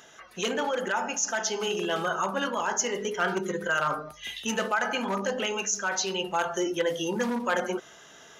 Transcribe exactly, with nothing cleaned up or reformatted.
எந்த ஒரு கிராபிக்ஸ் காட்சியுமே இல்லாம அவ்வளவு ஆச்சரியத்தை காண்பித்திருக்கிறாராம். இந்த படத்தின் மொத்த கிளைமேக்ஸ் காட்சியினை பார்த்து எனக்கு இன்னமும் படத்தின்